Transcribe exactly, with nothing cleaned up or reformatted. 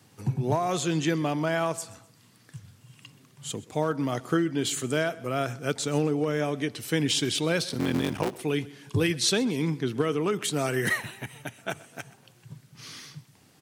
lozenge in my mouth, so pardon my crudeness for that, but I, that's the only way I'll get to finish this lesson and then hopefully lead singing because Brother Luke's not here.